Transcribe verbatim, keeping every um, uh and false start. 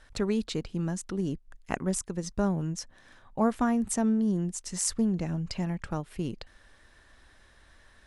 To reach it he must leap, at risk of his bones, or find some means to swing down ten or twelve feet.